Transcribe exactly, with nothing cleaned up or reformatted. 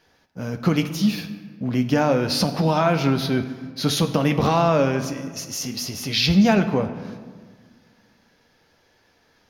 euh, collectif où les gars euh, s'encouragent, se, se sautent dans les bras. Euh, c'est, c'est, c'est, c'est génial, quoi.